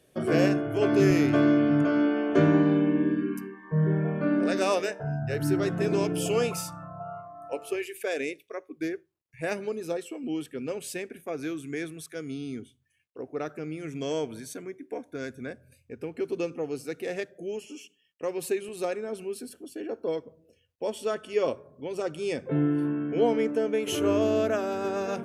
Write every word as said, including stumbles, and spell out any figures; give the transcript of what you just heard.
Fé, voltei. Legal, né? E aí você vai tendo opções, opções diferentes para poder reharmonizar a sua música. Não sempre fazer os mesmos caminhos. Procurar caminhos novos. Isso é muito importante, né? Então, o que eu estou dando para vocês aqui é recursos para vocês usarem nas músicas que vocês já tocam. Posso usar aqui, ó, Gonzaguinha. O homem também chora